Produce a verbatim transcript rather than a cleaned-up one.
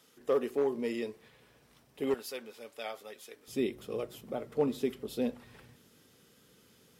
thirty-four million two hundred seventy-seven thousand eight hundred seventy-six. So that's about a twenty-six percent